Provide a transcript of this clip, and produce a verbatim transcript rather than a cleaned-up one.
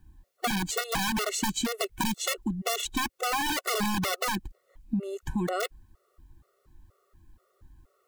तुमची या वर्षीची विक्रीची उद्दिष्टे पूर्ण करण्याबाबत मी थोडं